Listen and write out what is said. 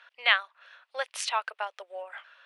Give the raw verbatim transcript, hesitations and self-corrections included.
Now, let's talk about the war.